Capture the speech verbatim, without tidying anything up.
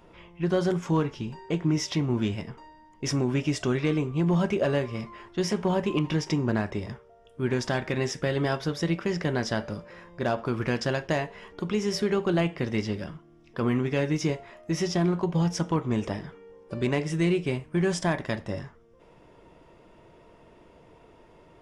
दो हज़ार चार की एक मिस्ट्री मूवी है। इस मूवी की स्टोरी टेलिंग ये बहुत ही अलग है, जो इसे बहुत ही इंटरेस्टिंग बनाती है। वीडियो स्टार्ट करने से पहले मैं आप सबसे रिक्वेस्ट करना चाहता हूँ, अगर आपको वीडियो अच्छा लगता है तो प्लीज़ इस वीडियो को लाइक कर दीजिएगा, कमेंट भी कर दीजिए, जिससे चैनल को बहुत सपोर्ट मिलता है। तो बिना किसी देरी के वीडियो स्टार्ट करते हैं।